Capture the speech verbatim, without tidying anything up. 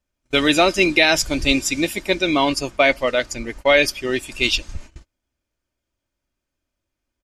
The resulting gas contains significant amounts of byproducts and requires purification.